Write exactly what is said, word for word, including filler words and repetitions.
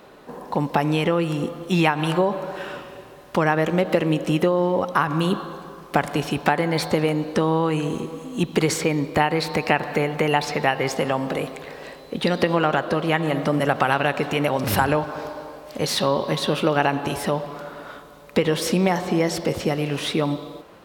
compañero y, y amigo, por haberme permitido a mí participar en este evento y, y presentar este cartel de las edades del hombre. Yo no tengo la oratoria ni el don de la palabra que tiene Gonzalo, eso, eso os lo garantizo, pero sí me hacía especial ilusión